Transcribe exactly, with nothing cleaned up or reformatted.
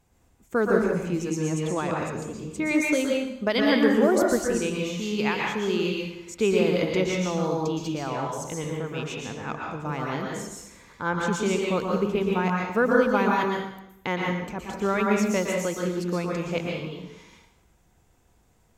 further confuses me as to why I wasn't taken seriously. But in her divorce proceeding, she actually stated additional details and information about the violence. Um, she stated, quote, "He became vi- verbally violent and kept throwing his fists like he was going to hit me.